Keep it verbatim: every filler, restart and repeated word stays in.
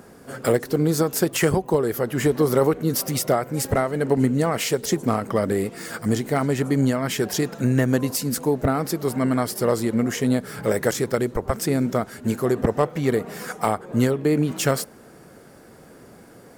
Elektronizace čehokoliv, ať už je to zdravotnictví, státní správy, nebo by měla šetřit náklady a my říkáme, že by měla šetřit nemedicínskou práci, to znamená zcela zjednodušeně, lékař je tady pro pacienta, nikoli pro papíry a měl by mít čas